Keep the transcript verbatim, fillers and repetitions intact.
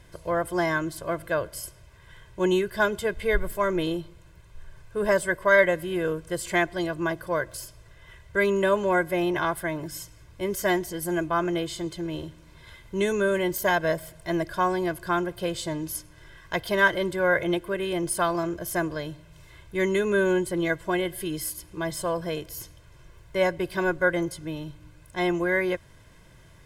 or of lambs or of goats. When you come to appear before me, who has required of you this trampling of my courts? Bring no more vain offerings. Incense is an abomination to me. New moon and Sabbath and the calling of convocations. I cannot endure iniquity and solemn assembly. Your new moons and your appointed feasts my soul hates. They have become a burden to me. I am weary of